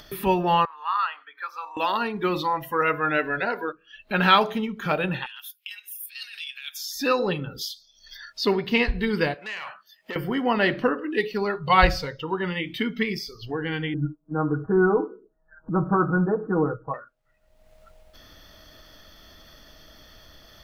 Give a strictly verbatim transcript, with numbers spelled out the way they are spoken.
full-on line, because a line goes on forever and ever and ever. And how can you cut in half infinity? That's silliness. So we can't do that. Now, if we want a perpendicular bisector, we're going to need two pieces. We're going to need, number two, the perpendicular part.